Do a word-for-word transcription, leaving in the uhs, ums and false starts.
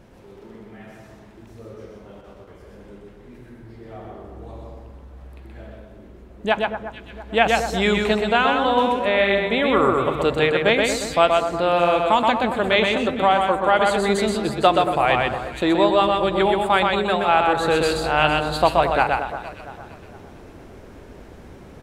doing math version of that database, and if you figure out what you can do. Yeah. Yeah. Yes, yes, you, you can, can download a mirror of the database, but the contact information, the pri for privacy reasons, is dumbified. So you will not, you won't find email addresses and stuff like that.